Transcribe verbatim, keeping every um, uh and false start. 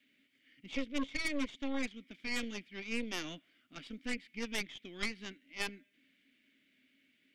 And she's been sharing these stories with the family through email, uh, some Thanksgiving stories, and, and